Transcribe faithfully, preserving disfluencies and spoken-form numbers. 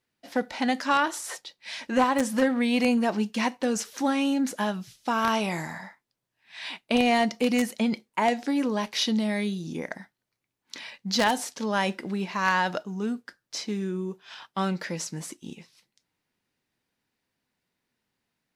For Pentecost, that is the reading that we get those flames of fire. And it is in every lectionary year. Just like we have Luke two on Christmas Eve.